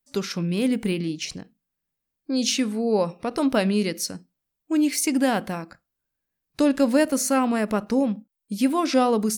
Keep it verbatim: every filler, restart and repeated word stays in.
то шумели прилично. Ничего, потом помирятся. У них всегда так. Только в это самое потом его жалобы